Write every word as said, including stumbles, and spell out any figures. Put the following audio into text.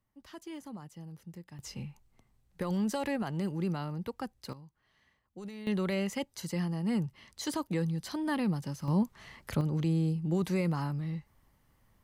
타지에서 맞이하는 분들까지 명절을 맞는 우리 마음은 똑같죠. 오늘 노래 셋 주제 하나는 추석 연휴 첫날을 맞아서 그런 우리 모두의 마음을